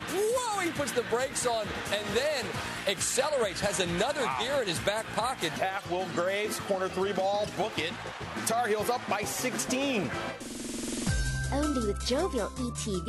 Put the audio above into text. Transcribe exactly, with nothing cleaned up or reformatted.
Whoa, he puts the brakes on and then accelerates, has another wow. gear in his back pocket. Half Will Graves, corner three ball, book it. Tar Heels up by sixteen. Only with Jovial E T V.